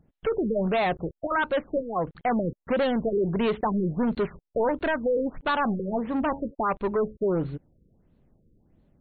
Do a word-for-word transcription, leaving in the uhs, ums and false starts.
Tudo bom, Beto? Olá, pessoal. É uma grande alegria estarmos juntos outra vez para mais um bate-papo gostoso.